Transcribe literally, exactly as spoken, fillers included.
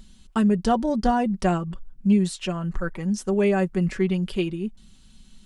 "I'm a double-dyed dub," mused John Perkins, "the way I've been treating Katy."